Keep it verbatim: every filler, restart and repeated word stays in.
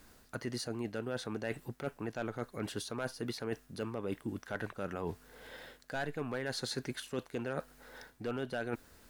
अतिथि संघ दनुवार सामुदायिक उपप्रमुख नेता लेखक अंशु समाजसेवी समेत जम्मा भएको उद्घाटन गर्न हो। कार्यक्रम महिला सशक्तिकरण स्रोत केन्द्र दनुवार जागरण